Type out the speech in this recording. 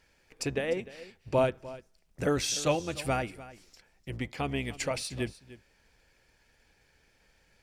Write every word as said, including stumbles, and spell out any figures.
today, but there's so much value in becoming a trusted